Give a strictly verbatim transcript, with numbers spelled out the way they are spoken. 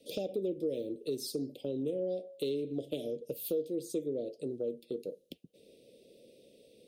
popular brand is some Panera A Mild, a filter cigarette in white paper.